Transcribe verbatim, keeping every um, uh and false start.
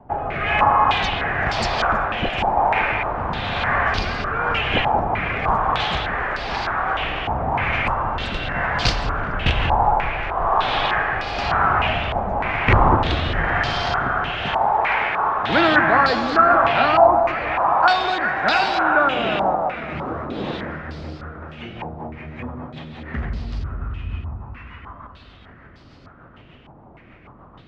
Winner by knockout, Alexander!